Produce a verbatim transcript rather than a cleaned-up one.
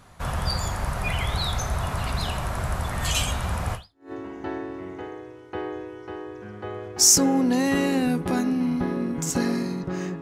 सूनेपन से